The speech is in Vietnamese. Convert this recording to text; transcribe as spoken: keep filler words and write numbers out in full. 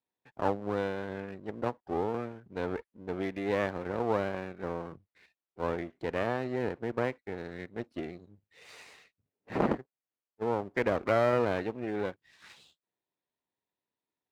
Ông uh, giám đốc của Nvidia hồi đó qua rồi ngồi trà đá với lại mấy bác uh, nói chuyện. Đúng không? Cái đợt đó là giống như là